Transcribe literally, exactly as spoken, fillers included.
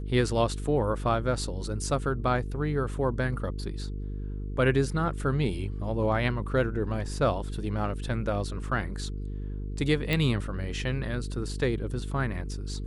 He has lost four or five vessels and suffered by three or four bankruptcies. But it is not for me, although I am a creditor myself to the amount of ten thousand francs, to give any information as to the state of his finances.